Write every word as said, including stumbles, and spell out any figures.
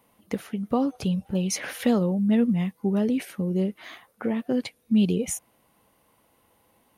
The football team plays fellow Merrimack Valley for the Dracut Middies.